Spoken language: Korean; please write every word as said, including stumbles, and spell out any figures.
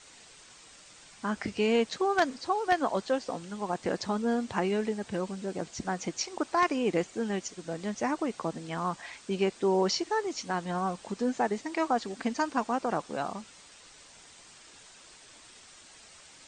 아, 그게 처음엔, 처음에는 어쩔 수 없는 것 같아요. 저는 바이올린을 배워본 적이 없지만 제 친구 딸이 레슨을 지금 몇 년째 하고 있거든요. 이게 또 시간이 지나면 굳은 살이 생겨가지고 괜찮다고 하더라고요.